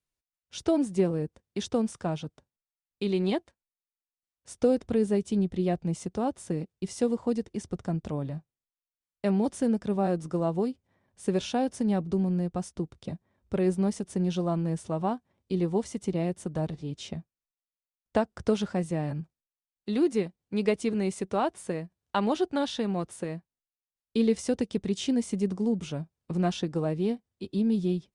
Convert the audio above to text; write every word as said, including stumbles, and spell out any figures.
Что он сделает и что он скажет? Или нет? Стоит произойти неприятной ситуации, и все выходит из-под контроля. Эмоции накрывают с головой, совершаются необдуманные поступки, произносятся нежеланные слова или вовсе теряется дар речи. Так кто же хозяин? Люди, негативные ситуации, а может наши эмоции? Или все-таки причина сидит глубже, в нашей голове, и имя ей